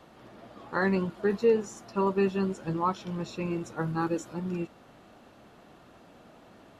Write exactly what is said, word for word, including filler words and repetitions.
Burning fridges, televisions and washing machines are not as unusual.